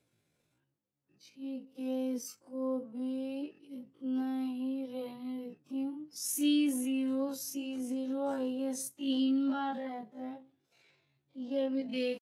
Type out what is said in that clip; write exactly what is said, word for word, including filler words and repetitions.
ठीक है, इसको भी इतना ही रहने देती हूँ। सी zero C zero I S तीन बार रहता है। ठीक है, अभी देख